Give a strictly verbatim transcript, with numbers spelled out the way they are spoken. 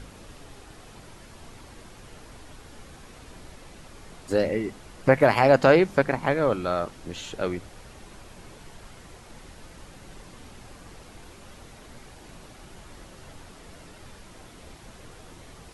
زي ايه؟ فاكر حاجة؟ طيب فاكر حاجة ولا مش قوي؟